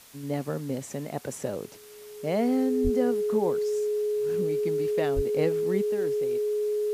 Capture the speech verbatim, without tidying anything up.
never miss an episode. And of course, we can be found every Thursday